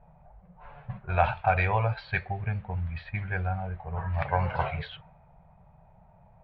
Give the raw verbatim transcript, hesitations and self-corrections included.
Las areolas se cubren con visible lana de color marrón rojizo.